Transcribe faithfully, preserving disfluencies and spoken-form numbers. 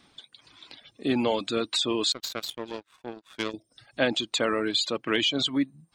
in order to successfully fulfill anti-terrorist operations. We